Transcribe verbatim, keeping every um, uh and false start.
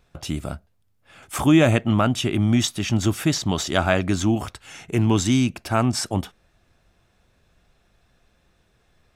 Früher hätten manche im mystischen Sufismus ihr Heil gesucht, in Musik, Tanz und